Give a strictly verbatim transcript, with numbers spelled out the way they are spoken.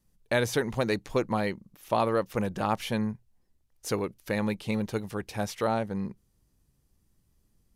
at a certain point, they put my father up for an adoption. So a family came and took him for a test drive, and